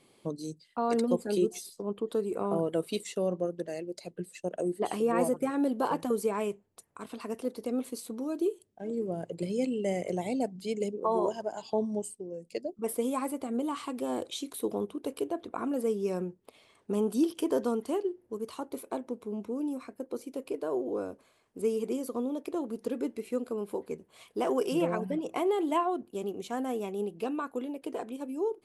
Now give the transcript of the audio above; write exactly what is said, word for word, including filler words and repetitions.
دي اه، الميني الكب ساندوتش كيكس. الصغنطوطة دي، اه. اه لو في فشار برضو، العيال بتحب الفشار قوي في لا، هي السبوع عايزة عندنا تعمل بقى مثلا. توزيعات. عارفة الحاجات اللي بتتعمل في السبوع دي؟ ايوه اللي هي ال- العلب دي اللي هي بيبقى اه، جواها بقى حمص وكده. بس هي عايزة تعملها حاجة شيك صغنطوطة كده، بتبقى عاملة زي منديل كده دانتيل، وبيتحط في قلبه بونبوني وحاجات بسيطة كده، وزي هدية صغنونة كده، وبيتربط بفيونكة من فوق كده. لا، وايه، الله. عاوزاني انا اللي اقعد، يعني مش انا، يعني نتجمع كلنا كده قبليها بيوم،